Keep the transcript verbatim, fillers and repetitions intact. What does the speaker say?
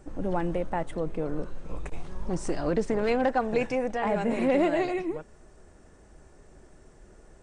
ഒരു one day patch വർക്കേ ഉള്ളൂ. ഒരു സിനിമയും കൂടെ കംപ്ലീറ്റ് ചെയ്തിട്ടാണ്